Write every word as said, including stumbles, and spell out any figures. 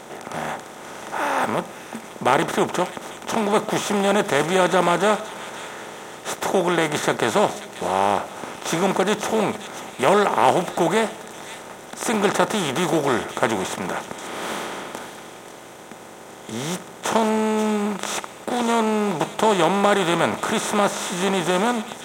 아, 뭐 말이 필요 없죠. 천구백구십 년에 데뷔하자마자 히트곡을 내기 시작해서 와, 지금까지 총 열아홉 곡의 싱글 차트 일 위 곡을 가지고 있습니다. 이천십구 년부터 연말이 되면, 크리스마스 시즌이 되면